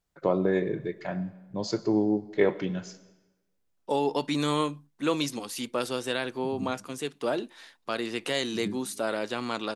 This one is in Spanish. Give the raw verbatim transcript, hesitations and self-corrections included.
actual de, de Kanye. No sé tú qué opinas. O, opino lo mismo, si pasó a ser algo Ujú, más conceptual, parece que a él le ujú, gustará llamarla